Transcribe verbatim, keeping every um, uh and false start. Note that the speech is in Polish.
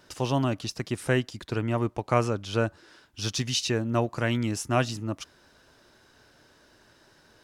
Tworzono jakieś takie fejki, które miały pokazać, że rzeczywiście na Ukrainie jest nazizm. Na przykład